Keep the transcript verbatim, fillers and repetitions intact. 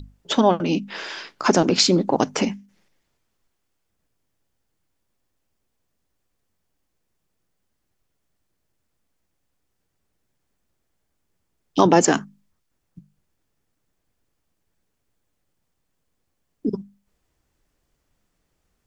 천 원이 가장 맥심일 것 같아. 어, 맞아. 음,